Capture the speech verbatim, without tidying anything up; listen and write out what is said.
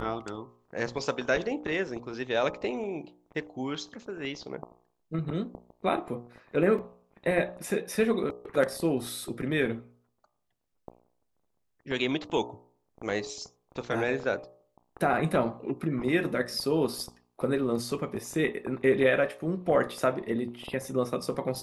Não, não. É responsabilidade da empresa, inclusive ela que tem recursos pra fazer isso, né? Uhum. Claro, pô. Eu lembro. É, você jogou Dark Souls, o primeiro? Joguei muito pouco, mas tô Ah, familiarizado. tá, então, o primeiro Dark Souls, quando ele lançou pra P C, ele era tipo um port, sabe? Ele tinha sido lançado só pra console.